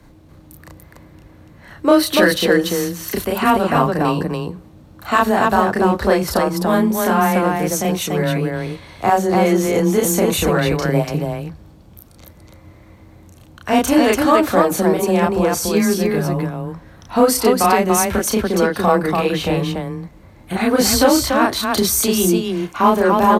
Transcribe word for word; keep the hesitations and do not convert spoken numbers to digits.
Most churches, Most churches if they have, if they a, have balcony, a balcony, have that have balcony, balcony placed on one side, side of the sanctuary, sanctuary as it as is in this, this sanctuary, sanctuary today. today. I attended, I attended a conference in Minneapolis, Minneapolis years, years ago, ago hosted, hosted by this by particular, particular congregation, congregation, and I was, I was so touched, touched to see how their balcony